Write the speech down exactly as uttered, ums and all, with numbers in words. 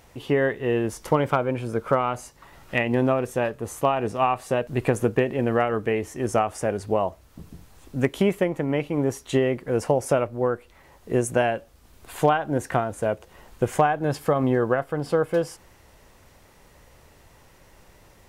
here is twenty-five inches across, and you'll notice that the slot is offset because the bit in the router base is offset as well. The key thing to making this jig, or this whole setup, work is that flatness concept. The flatness from your reference surface